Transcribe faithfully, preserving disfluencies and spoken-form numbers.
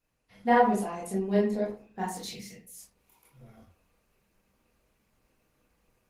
now resides in Winthrop, Massachusetts.